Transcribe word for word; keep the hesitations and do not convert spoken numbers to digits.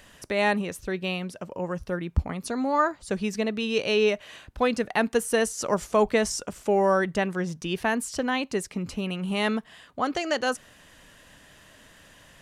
span. He has three games of over thirty points or more. So he's going to be a point of emphasis or focus for Denver's defense tonight, is containing him. One thing that does